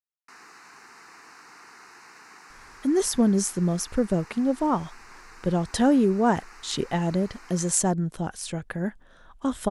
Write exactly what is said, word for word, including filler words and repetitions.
And this one is the most provoking of all. But I'll tell you what, she added, as a sudden thought struck her, I'll